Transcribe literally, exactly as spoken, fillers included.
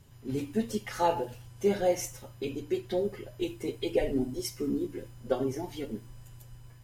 Les petits crabes terrestres et des pétoncles étaient également disponibles dans les environs.